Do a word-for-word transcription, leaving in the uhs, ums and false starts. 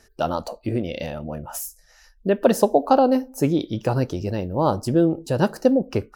だなというふうに思います。で、やっぱりそこからね、次行かなきゃいけないのは、自分じゃなくても結